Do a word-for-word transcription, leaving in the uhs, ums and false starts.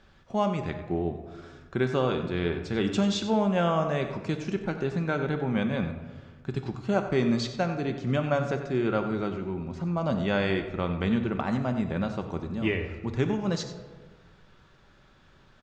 포함이 됐고, 그래서 이제 제가 이천십오 년에 국회 출입할 때 생각을 해보면은 그때 국회 앞에 있는 식당들이 김영란 세트라고 해가지고 뭐 삼만 원 이하의 그런 메뉴들을 많이 많이 내놨었거든요. 예. 뭐 대부분의 식